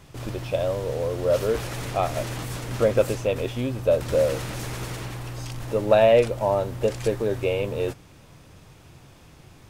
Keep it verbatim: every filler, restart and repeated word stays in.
to the channel or wherever uh, brings up the same issues, is that the the lag on this particular game is